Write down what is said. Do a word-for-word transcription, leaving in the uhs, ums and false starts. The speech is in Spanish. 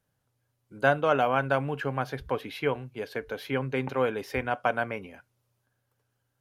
Dando a la banda mucho más exposición y aceptación dentro de la escena panameña.